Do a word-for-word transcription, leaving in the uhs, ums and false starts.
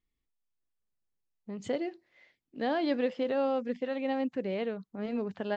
¿En serio? No, yo prefiero, prefiero alguien aventurero. A mí me gustan